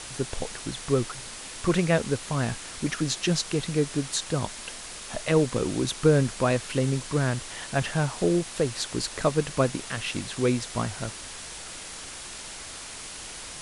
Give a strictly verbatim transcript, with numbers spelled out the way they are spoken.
The pot was broken, putting out the fire, which was just getting a good start. Her elbow was burned by a flaming brand, and her whole face was covered by the ashes raised by her.